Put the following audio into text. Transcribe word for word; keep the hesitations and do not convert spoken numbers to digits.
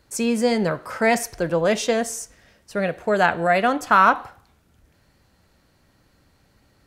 seasoned, they're crisp, they're delicious. So we're gonna pour that right on top.